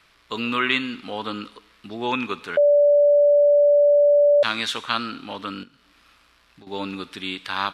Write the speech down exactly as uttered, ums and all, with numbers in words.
억눌린 모든 무거운 것들, 세상에 속한 모든 무거운 것들이 다